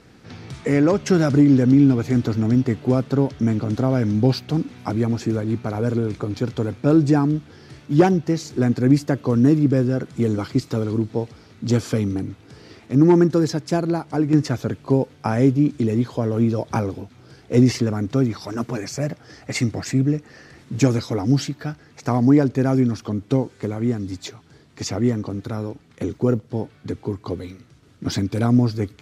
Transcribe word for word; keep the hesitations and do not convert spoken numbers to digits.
El ocho de abril de mil novecientos noventa y cuatro me encontraba en Boston, habíamos ido allí para ver el concierto de Pearl Jam y antes la entrevista con Eddie Vedder y el bajista del grupo Jeff Feynman. En un momento de esa charla alguien se acercó a Eddie y le dijo al oído algo. Eddie se levantó y dijo, no puede ser, es imposible, yo dejo la música. Estaba muy alterado y nos contó que le habían dicho que se había encontrado el cuerpo de Kurt Cobain. Nos enteramos de